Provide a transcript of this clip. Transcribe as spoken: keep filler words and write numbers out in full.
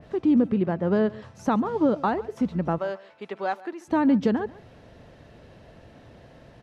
පැටීම පිළිබඳව සමාව අයද සිටින බව හිටපු ඇෆ්ගනිස්තාන ජනාධිපති